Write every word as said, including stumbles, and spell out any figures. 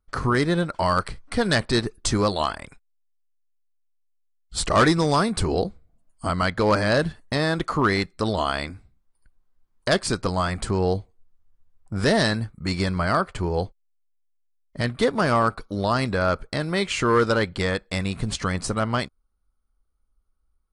created an arc connected to a line. Starting the line tool, I might go ahead and create the line, exit the line tool, then begin my arc tool, and get my arc lined up and make sure that I get any constraints that I might.